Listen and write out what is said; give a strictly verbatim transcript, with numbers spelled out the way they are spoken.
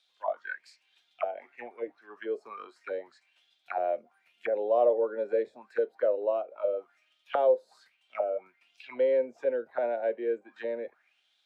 projects. Uh, and can't wait to reveal some of those things. Um, got a lot of organizational tips, got a lot of house um, command center kind of ideas that Janet